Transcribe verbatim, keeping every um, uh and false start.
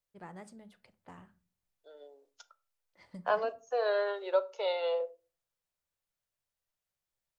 많아지면 좋겠다. 음, 아무튼 이렇게